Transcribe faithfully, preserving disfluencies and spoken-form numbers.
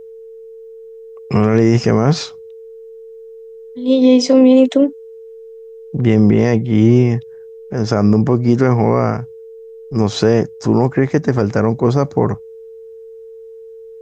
Hola Lidis, ¿qué más? Y Jason, bien, ¿y tú? Bien, bien, aquí pensando un poquito en joda. No sé, ¿tú no crees que te faltaron cosas por,